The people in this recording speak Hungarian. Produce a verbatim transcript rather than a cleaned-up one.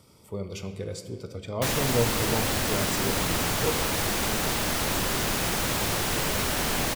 folyamatosan keresztül. Tehát, hogyha azt mondom, hogy van szituáció,